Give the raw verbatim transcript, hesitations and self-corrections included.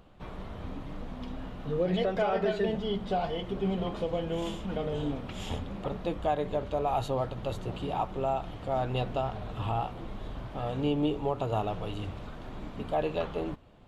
वरिष्ठांच्या आदेशांची इच्छा आहे की तुम्ही लोकसभा निवडणूक लढावी. प्रत्येक कार्यकर्त्याला असं वाटत असतं की आपला का नेता हा नेहमी मोठा झाला पाहिजे. ते कार्यकर्त्यां